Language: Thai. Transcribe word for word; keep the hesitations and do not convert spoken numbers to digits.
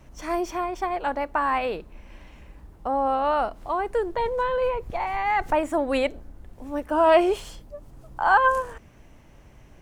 ใช่ใช่ใช่เราได้ไปเออโอ้ยตื่นเต้นมากเลยอะแกไปสวิตโอ้ my god